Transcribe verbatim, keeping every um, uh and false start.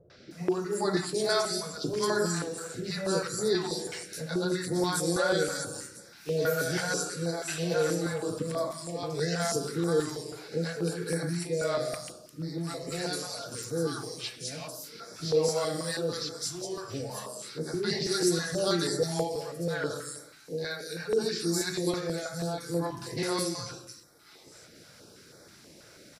When for the chance and the person he reveals, and then he wants rest, and has to have way with love, what we have to do, and he does. We has very much, yeah? So I made this explore for him. And basically, Sunday all from there. And basically, anybody that had from him